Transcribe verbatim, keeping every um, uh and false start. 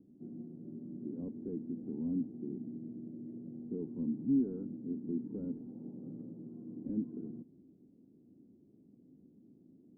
The help takes it to run speed. So from here, if we press enter,